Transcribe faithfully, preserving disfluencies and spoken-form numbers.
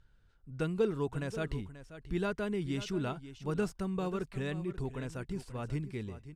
दंगल रोखण्यासाठी पिलाताने येशूला वधस्तंभावर खिळयांनी ठोकण्यासाठी स्वाधीन केले.